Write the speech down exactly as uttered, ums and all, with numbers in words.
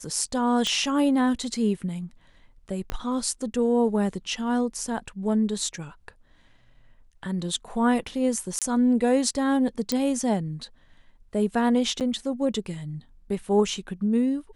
The stars shine out at evening. They passed the door where the child sat wonder-struck. And as quietly as the sun goes down at the day's end, they vanished into the wood again before she could move